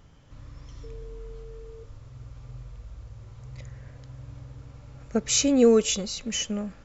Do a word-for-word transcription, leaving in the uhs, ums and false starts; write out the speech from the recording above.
вообще не очень смешно